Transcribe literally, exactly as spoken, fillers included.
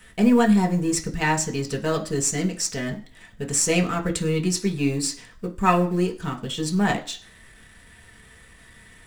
Anyone having these capacities developed to the same extent, with the same opportunities for use, would probably accomplish as much.